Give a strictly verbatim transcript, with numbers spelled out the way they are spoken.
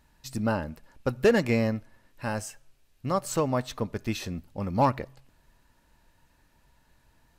demand, but then again has not so much competition on the market.